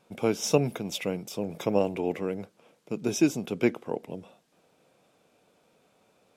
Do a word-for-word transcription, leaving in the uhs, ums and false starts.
impose some constraints on command ordering, but this isn't a big problem.